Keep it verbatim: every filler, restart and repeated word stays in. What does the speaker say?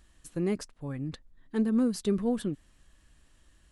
The next point, and the most important.